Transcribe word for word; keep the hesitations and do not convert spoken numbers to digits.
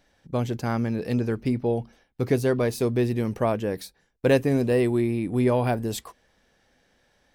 a bunch of time into, into their people because everybody's so busy doing projects. But at the end of the day, we, we all have this